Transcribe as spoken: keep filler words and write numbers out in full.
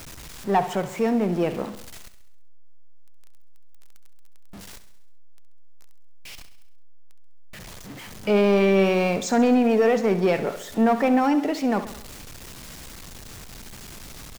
la absorción del hierro. Eh, son inhibidores del hierro. No que no entre, sino